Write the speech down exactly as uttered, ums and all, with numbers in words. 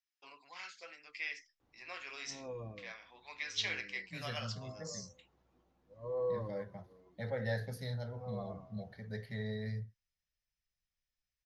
Uno como, ah, está lindo que es. Dice, no, yo lo hice. Oh. Queda mejor, como que es chévere que, que uno haga las cosas. Oh. Epa, epa. Epa, ya después tienes algo como, como que, de que